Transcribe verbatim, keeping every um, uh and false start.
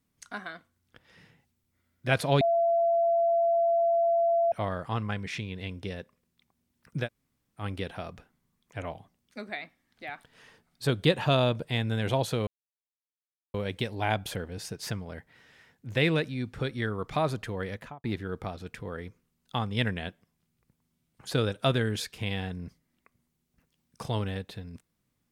Uh-huh. That's all are on my machine and get that on GitHub at all. Okay. Yeah. So GitHub, and then there's also a GitLab service that's similar. They let you put your repository, a copy of your repository, on the internet so that others can clone it and